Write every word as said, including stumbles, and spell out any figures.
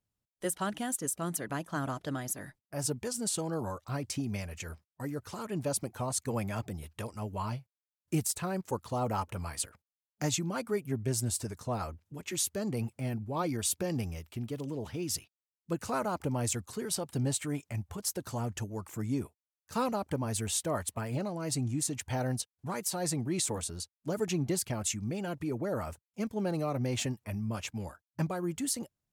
This podcast is sponsored by Cloud Optimizer. As a business owner or I T manager, are your cloud investment costs going up and you don't know why? It's time for Cloud Optimizer. As you migrate your business to the cloud, what you're spending and why you're spending it can get a little hazy. But Cloud Optimizer clears up the mystery and puts the cloud to work for you. Cloud Optimizer starts by analyzing usage patterns, right-sizing resources, leveraging discounts you may not be aware of, implementing automation, and much more. And by reducing